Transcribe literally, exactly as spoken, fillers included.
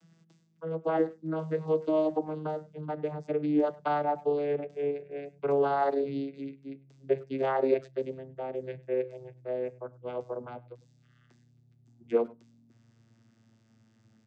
Con lo cual nos dejó todo como en, en bandeja servida para poder eh, eh, probar y, y, y investigar y experimentar en este, en este nuevo formato. Yo